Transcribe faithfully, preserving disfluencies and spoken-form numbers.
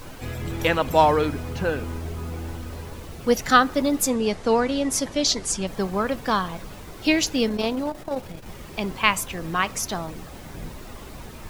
in a borrowed tomb. With confidence in the authority and sufficiency of the Word of God, here's the Emmanuel Pulpit and Pastor Mike Stone.